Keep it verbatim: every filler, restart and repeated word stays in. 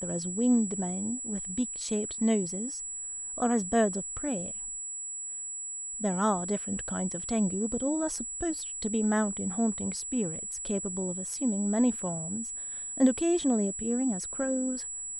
either as winged men with beak-shaped noses, or as birds of prey. There are different kinds of Tengu, but all are supposed to be mountain-haunting spirits capable of assuming many forms, and occasionally appearing as crows,